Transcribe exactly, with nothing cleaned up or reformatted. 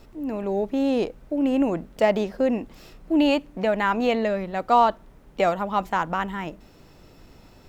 หนูรู้พี่พรุ่งนี้หนูจะดีขึ้นพรุ่งนี้เดี๋ยวน้ำเย็นเลยแล้วก็เดี๋ยวทำความสะอาดบ้านให้